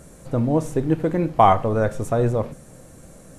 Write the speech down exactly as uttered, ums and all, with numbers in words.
The most significant part of the exercise of